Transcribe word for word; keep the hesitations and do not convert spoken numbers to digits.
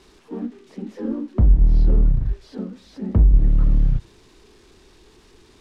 wanting to, so, so cynical.